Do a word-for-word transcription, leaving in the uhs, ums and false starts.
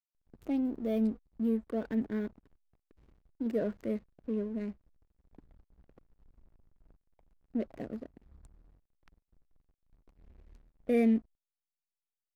then then you've got an app. You get off the wheel there. Wait, that was it. Um,